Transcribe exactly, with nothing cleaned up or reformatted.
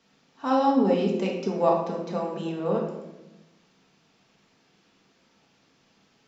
How long will it take to walk to Thong Bee Road?